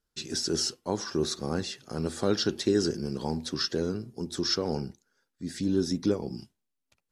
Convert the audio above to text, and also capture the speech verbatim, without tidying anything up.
Ist es aufschlussreich, eine falsche These in den Raum zu stellen und zu schauen, wie viele sie glauben.